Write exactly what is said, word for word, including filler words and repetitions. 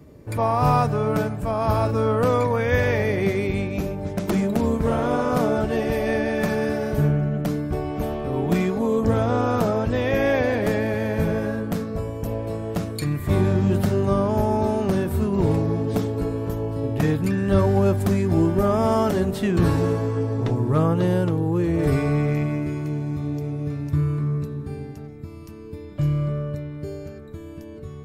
Farther and farther away, we were running, we were running, confused and lonely fools who didn't know if we were running to or running away.